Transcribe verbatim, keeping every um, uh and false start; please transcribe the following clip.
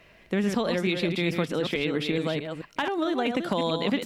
There was this whole interview she was doing Sports Illustrated where she was like, I don't really like the cold. If it's